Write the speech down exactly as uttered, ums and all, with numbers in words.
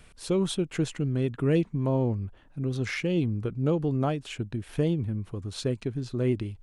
So Sir Tristram made great moan, and was ashamed that noble knights should defame him for the sake of his lady.